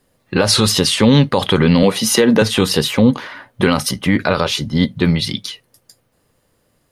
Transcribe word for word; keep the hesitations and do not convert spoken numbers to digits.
L'association porte le nom officiel d'Association de l'Institut Al-Rachidi de musique.